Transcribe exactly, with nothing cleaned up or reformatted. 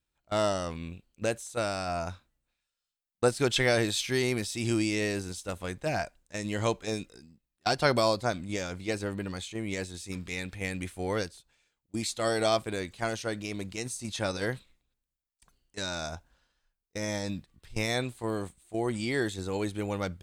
Um, let's uh, let's go check out his stream and see who he is and stuff like that. And you're hoping. I talk about all the time. Yeah, if you guys have ever been to my stream, you guys have seen Banpan before. That's we started off in a Counter-Strike game against each other. Uh, and Pan for four years has always been one of my